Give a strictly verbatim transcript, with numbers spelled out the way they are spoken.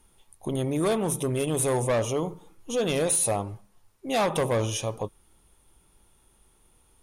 "Ku niemiłemu zdumieniu zauważył, że nie jest sam: miał towarzysza po